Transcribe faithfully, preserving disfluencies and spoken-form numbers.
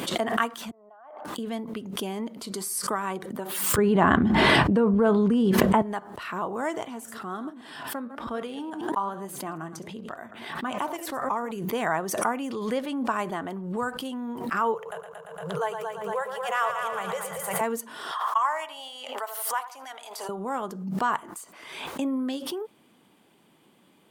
And I cannot even begin to describe the freedom, the relief, and the power that has come from putting all of this down onto paper. My ethics were already there. I was already living by them and working out, like, like working it out in my business. Like I was already reflecting them into the world, but in making